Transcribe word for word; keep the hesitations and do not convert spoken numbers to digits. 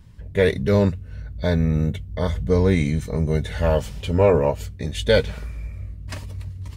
get it done, and I believe I'm going to have tomorrow off instead.